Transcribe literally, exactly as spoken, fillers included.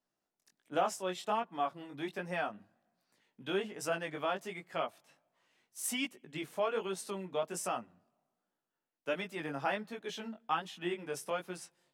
Lasst euch stark machen durch den Herrn, durch seine gewaltige Kraft. Zieht die volle Rüstung Gottes an, damit ihr den heimtückischen Anschlägen des Teufels